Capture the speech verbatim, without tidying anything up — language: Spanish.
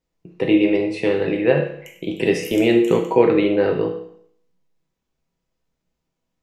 tridimensionalidad y crecimiento coordinado.